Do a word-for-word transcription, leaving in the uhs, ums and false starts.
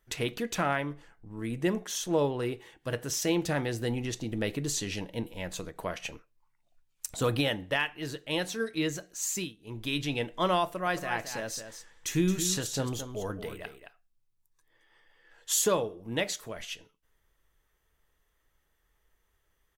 Take your time, read them slowly, but at the same time is then you just need to make a decision and answer the question. So again, that is answer is C, engaging in unauthorized access, access to, to systems, systems or, data. or data. So next question.